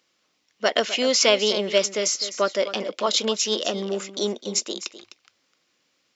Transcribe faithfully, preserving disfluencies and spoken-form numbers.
But a few savvy investors spotted an opportunity and moved in instead.